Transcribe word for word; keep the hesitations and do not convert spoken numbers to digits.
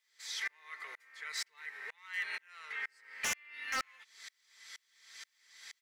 sparkle just like wine does. No.